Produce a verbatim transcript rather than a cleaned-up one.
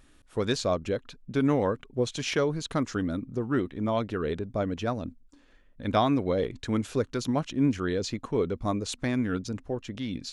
For this object, De Noort was to show his countrymen the route inaugurated by Magellan, and on the way to inflict as much injury as he could upon the Spaniards and Portuguese,